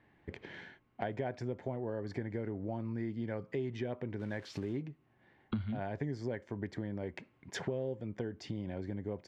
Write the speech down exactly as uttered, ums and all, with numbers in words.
Like, I got to the point where I was going to go to one league, you know, age up into the next league. Mm-hmm. Uh, I think this was like for between like twelve and thirteen. I was going to go up